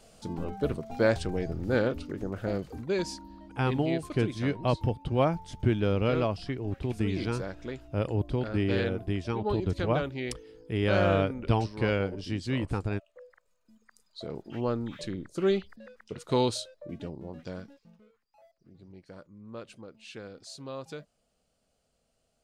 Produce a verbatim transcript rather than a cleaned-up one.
A bit of a better way than that. We're going to have this. Amour que Dieu a pour toi, tu peux le relâcher autour des gens, euh, autour des, euh, des gens autour de toi. Et euh, donc, euh, Jésus est en train de... So, one, two, three. But of course, we don't want that. We can make that much, much uh, smarter.